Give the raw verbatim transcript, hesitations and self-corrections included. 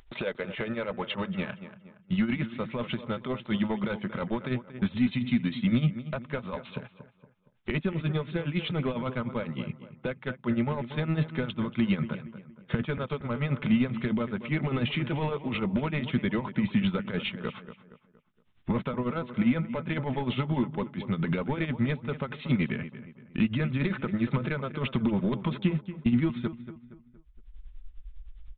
после окончания рабочего дня. Юрист, сославшись на то, что его график работы с десяти до семи, отказался. Этим занялся лично глава компании, так как понимал ценность каждого клиента. Хотя на тот момент клиентская база фирмы насчитывала уже более четырёх тысяч заказчиков. Во второй раз клиент потребовал живую подпись на договоре вместо факсимиле. И гендиректор, несмотря на то, что был в отпуске, явился